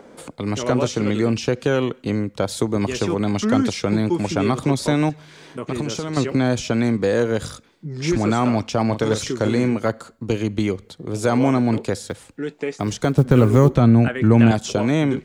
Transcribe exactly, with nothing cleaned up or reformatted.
על משכנתה של מיליון שקל, אם תעשו במחשבוני משכנתה שונים כמו שאנחנו עשינו, אנחנו משלם על פני השנים בערך שמונה מאות עד תשע מאות אלף שקלים רק בריביות, וזה המון המון כסף. המשכנתה תלווה אותנו לא מעט שנים,